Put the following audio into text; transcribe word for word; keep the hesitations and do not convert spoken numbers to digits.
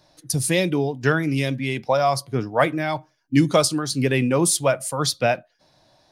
to FanDuel during the N B A playoffs, because right now new customers can get a no sweat first bet